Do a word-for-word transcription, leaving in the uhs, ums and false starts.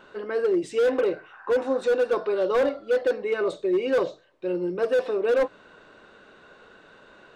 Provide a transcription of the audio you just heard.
el mes de diciembre con funciones de operador y atendía los pedidos, pero en el mes de febrero